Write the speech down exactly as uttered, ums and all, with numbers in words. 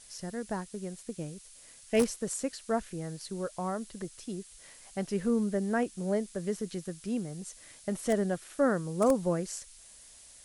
set her back against the gate, faced the six ruffians who were armed to the teeth, and to whom the night lent the visages of demons, and said in a firm, low voice,